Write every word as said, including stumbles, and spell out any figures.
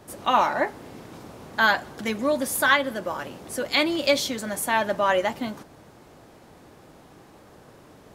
are, uh, they rule the side of the body. So any issues on the side of the body, that can include